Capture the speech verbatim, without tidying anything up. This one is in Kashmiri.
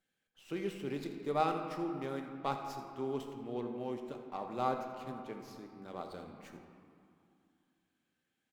سُہ یُس رِزق دِوان چھُ میٲنۍ پَژھ دوست مول موج تہٕ اولاد کھٮ۪ن چٮ۪ن سۭتۍ نوازان چھُ